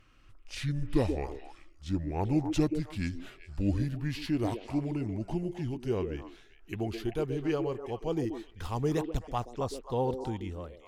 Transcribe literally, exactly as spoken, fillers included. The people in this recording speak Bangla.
চিন্তা হয় যে মানব জাতিকে বহির্বিশ্বের আক্রমণের মুখোমুখি হতে হবে এবং সেটা ভেবে আমার কপালে ঘামের একটা পাতলা স্তর তৈরি হয়।